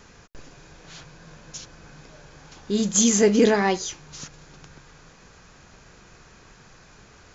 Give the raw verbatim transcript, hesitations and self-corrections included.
иди забирай